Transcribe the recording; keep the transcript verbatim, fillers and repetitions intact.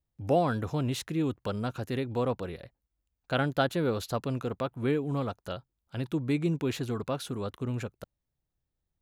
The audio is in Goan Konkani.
बॉण्ड हो निश्क्रीय उत्पन्नाखातीर एक बरो पर्याय, कारण ताचें वेवस्थापन करपाक वेळ उणो लागता आनी तूं बेगीन पयशे जोडपाक सुरवात करूंक शकता.